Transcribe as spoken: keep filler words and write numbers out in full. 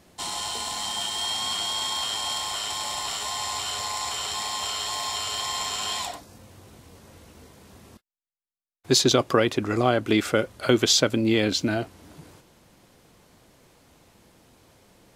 This has operated reliably for over seven years now.